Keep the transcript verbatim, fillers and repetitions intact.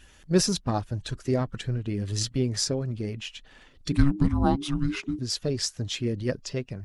Missus Boffin took the opportunity of his being so engaged to get a better observation of his face than she had yet taken.